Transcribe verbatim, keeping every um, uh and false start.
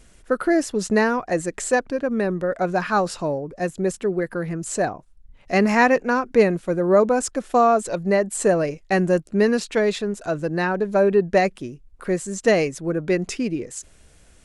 for Chris was now as accepted a member of the household as Mister Wicker himself, and had it not been for the robust guffaws of Ned Cilley and the administrations of the now devoted Becky, Chris's days would have been tedious.